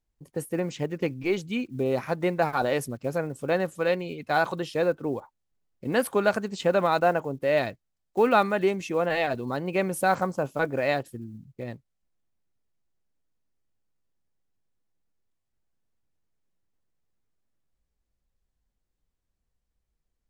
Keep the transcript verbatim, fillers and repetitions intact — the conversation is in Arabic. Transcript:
انت تستلم شهاده الجيش دي بحد ينده على اسمك، مثلا فلان الفلاني تعالى خد الشهاده تروح. الناس كلها خدت الشهاده ما عدا انا، كنت قاعد كله عمال يمشي وانا قاعد، ومع اني جاي من الساعه خمسة الفجر قاعد في المكان.